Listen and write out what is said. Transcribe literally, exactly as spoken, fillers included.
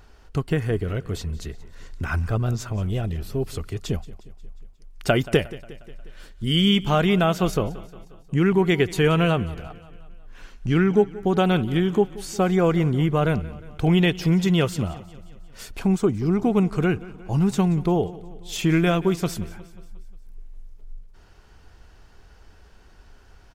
어떻게 해결할 것인지 난감한 상황이 아닐 수 없었겠죠. 자, 이때 이 발이 나서서 율곡에게 제안을 합니다. 율곡보다는 일곱 살이 어린 이 발은 동인의 중진이었으나 평소 율곡은 그를 어느 정도 신뢰하고 있었습니다.